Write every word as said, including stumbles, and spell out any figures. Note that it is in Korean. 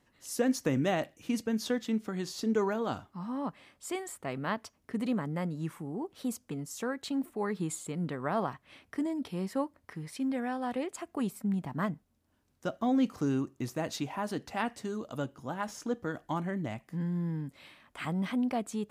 Since they met, he's been searching for his Cinderella. 아, since they met, 그들이 만난 이후 he's been searching for his Cinderella. 그는 계속 그 신데렐라를 찾고 있습니다만 The only clue is that she has a tattoo of a glass slipper on her neck. 음, 단 한 가지